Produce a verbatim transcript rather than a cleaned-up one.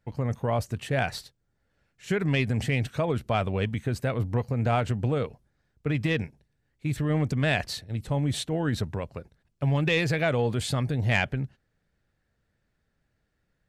Brooklyn across the chest. Should have made them change colors, by the way, because that was Brooklyn Dodger blue. But he didn't. He threw in with the Mets, and he told me stories of Brooklyn. And one day as I got older, something happened.